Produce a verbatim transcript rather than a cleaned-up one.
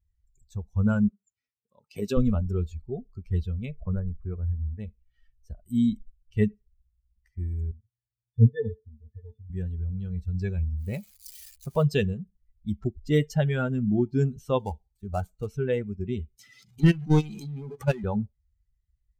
저 권한 어, 계정이 만들어지고 그 계정에 권한이 부여가 되는데, 자, 이 개, 그 전제가 있습니다. 제가 준비한 이 명령의 전제가 있는데, 첫 번째는 이 복제에 참여하는 모든 서버, 즉 마스터 슬레이브들이 일구이 일육팔영